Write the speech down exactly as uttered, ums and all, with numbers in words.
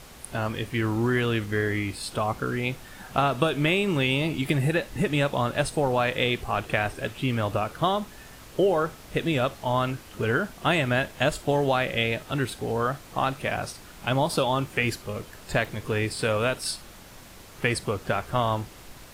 um, if you're really very stalkery. Uh, but mainly, you can hit it, hit me up on S four Y A podcast at gmail dot com or hit me up on Twitter. I am at S four Y A underscore podcast. I'm also on Facebook, technically, so that's facebook dot com